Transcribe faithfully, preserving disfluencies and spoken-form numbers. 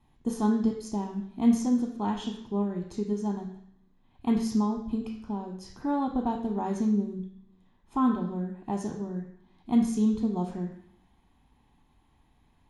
The sun dips down and sends a flash of glory to the zenith, and small pink clouds curl up about the rising moon, fondle her, as it were, and seem to love her.